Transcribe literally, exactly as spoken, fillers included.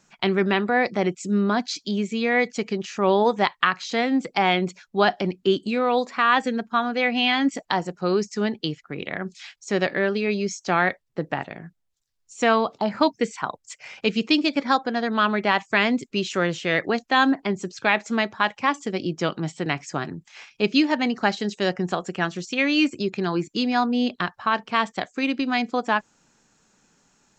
And remember that it's much easier to control the actions and what an eight-year-old has in the palm of their hands as opposed to an eighth grader. So the earlier you start, the better. So I hope this helped. If you think it could help another mom or dad friend, be sure to share it with them and subscribe to my podcast so that you don't miss the next one. If you have any questions for the Consult a Counselor series, you can always email me at podcast at free to be mindful dot com.